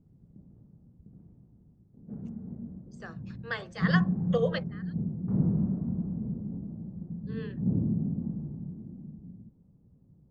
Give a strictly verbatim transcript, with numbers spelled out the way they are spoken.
Giời, mày chán lắm, đố mày chán lắm. Ừm.